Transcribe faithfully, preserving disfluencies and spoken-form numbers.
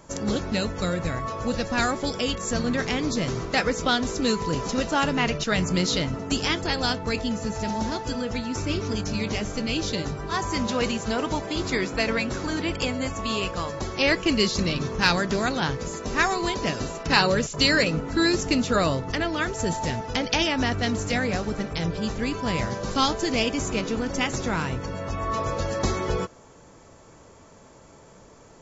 Look no further. With a powerful eight-cylinder engine that responds smoothly to its automatic transmission, the anti-lock braking system will help deliver you safely to your destination. Plus, enjoy these notable features that are included in this vehicle: air conditioning, power door locks, power windows, power steering, cruise control, an alarm system, an A M F M stereo with an M P three player. Call today to schedule a test drive.